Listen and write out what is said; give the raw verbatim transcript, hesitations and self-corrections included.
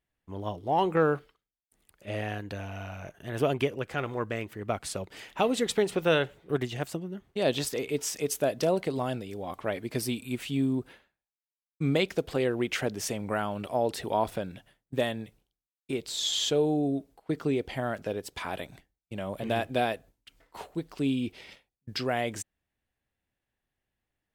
a lot longer, and uh, and as well, and get like kind of more bang for your buck. So, how was your experience with a? Or did you have something there? Yeah, just it's it's that delicate line that you walk, right? Because if you make the player retread the same ground all too often, then it's so quickly apparent that it's padding, you know, and mm-hmm. that that quickly drags